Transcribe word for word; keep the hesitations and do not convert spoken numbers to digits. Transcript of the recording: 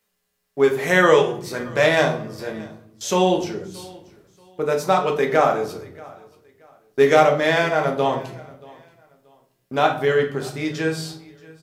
with heralds and bands and soldiers. But that's not what they got, is it? They got a man on a donkey. Not very prestigious,